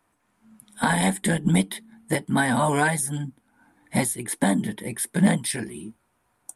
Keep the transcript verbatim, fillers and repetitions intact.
I have to admit that my horizon has expanded exponentially.